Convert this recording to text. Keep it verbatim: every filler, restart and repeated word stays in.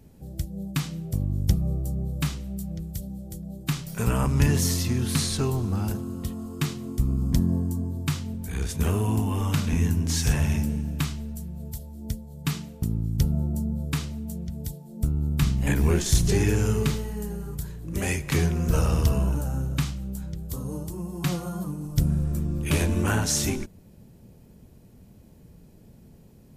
And I miss you so much. There's no one in sight. And we're still making love in my secret.